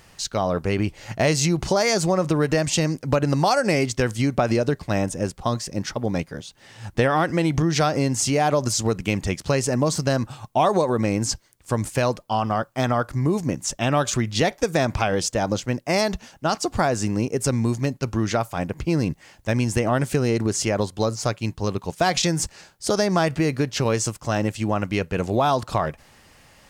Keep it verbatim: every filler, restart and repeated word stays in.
Scholar, baby. As you play as one of the Redemption, but in the modern age, they're viewed by the other clans as punks and troublemakers. There aren't many Brujah in Seattle. This is where the game takes place, and most of them are what remains from failed Anarch, Anarch movements. Anarchs reject the vampire establishment, and, not surprisingly, it's a movement the Brujah find appealing. That means they aren't affiliated with Seattle's blood-sucking political factions, so they might be a good choice of clan if you want to be a bit of a wild card.